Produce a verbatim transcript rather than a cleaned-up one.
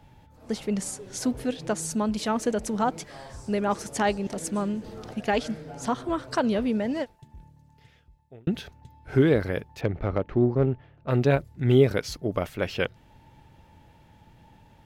Ich finde es super, dass man die Chance dazu hat und eben auch zu zeigen, dass man die gleichen Sachen machen kann, ja, wie Männer. Und höhere Temperaturen an der Meeresoberfläche.